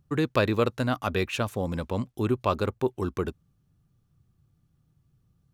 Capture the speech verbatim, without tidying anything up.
യുടെ പരിവർത്തന അപേക്ഷാ ഫോമിനൊപ്പം ഒരു പകർപ്പ് ഉൾപ്പെടുത്തുക.